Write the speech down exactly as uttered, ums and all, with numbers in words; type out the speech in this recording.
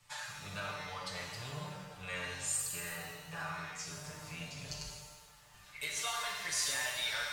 Without more ado, let's get down to the video. Islam and Christianity are